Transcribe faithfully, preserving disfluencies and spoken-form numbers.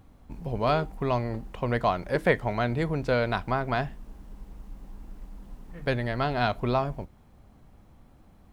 ผมว่าคุณลองทนไปก่อนเอฟเฟกต์ของมันที่คุณเจอหนักมากไหมเป็นยังไงบ้างอ่ะคุณเล่าให้ผม